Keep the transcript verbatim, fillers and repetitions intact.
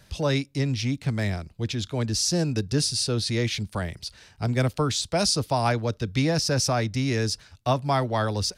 play ng command, which is going to send the disassociation frames. I'm going to first specify what the B S S I D is of my wireless